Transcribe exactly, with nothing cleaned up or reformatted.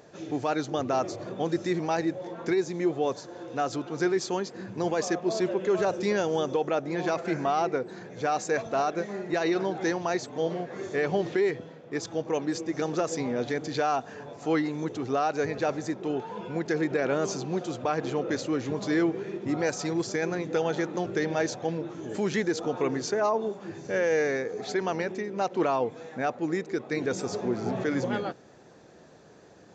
por vários mandatos, onde tive mais de treze mil votos nas últimas eleições, não vai ser possível porque eu já tinha uma dobradinha já firmada, já acertada, e aí eu não tenho mais como é, romper esse compromisso, digamos assim. A gente já foi em muitos lados, a gente já visitou muitas lideranças, muitos bairros de João Pessoa juntos, eu e Messinho Lucena, então a gente não tem mais como fugir desse compromisso. É algo é, extremamente natural, né? A política tem dessas coisas, infelizmente.